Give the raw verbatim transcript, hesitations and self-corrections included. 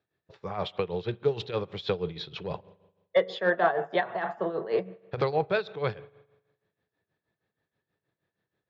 the hospitals, it goes to other facilities as well. It sure does. Yep, absolutely. Heather Lopez, go ahead.